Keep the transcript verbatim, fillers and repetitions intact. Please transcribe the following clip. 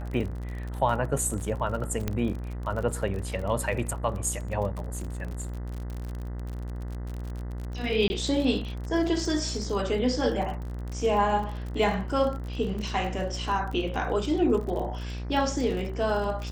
定，花那个时间，花那个精力，花那个车油钱，然后才会找到你想要的东西，这样子。对，所以这就是其实我觉得就是两家两个平台的差别吧。我觉得如果要是有一个